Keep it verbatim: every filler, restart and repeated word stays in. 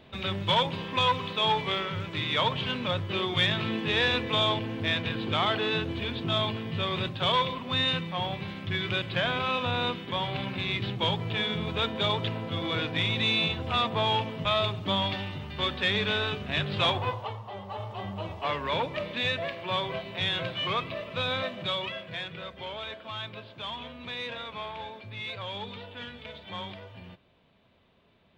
The boat floats over the ocean, but the wind did blow, and it started to snow. So the toad went home to the telephone. He spoke to the goat, who was eating a bowl of bones, potatoes, and soap. A rope did float and hooked the goat, and the boy climbed the stone made of O's. The O's turned to smoke.